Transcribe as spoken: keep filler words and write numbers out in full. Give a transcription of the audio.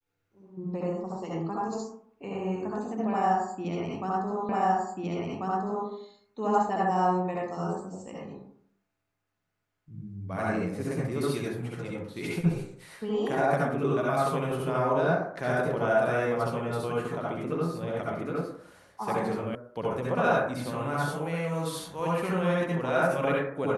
pero no sé, ¿cuántos, eh, ¿cuántas temporadas tiene? ¿Cuántas temporadas tiene? ¿Cuánto tú has tardado en ver toda esta serie? Vale, en ese sentido sí es mucho tiempo, sí. ¿Sí? Cada capítulo dura más o menos una hora, cada temporada trae más o menos ocho capítulos, nueve capítulos, o sea que son nueve por temporada, y son más o menos ocho o nueve temporadas, no recuerdo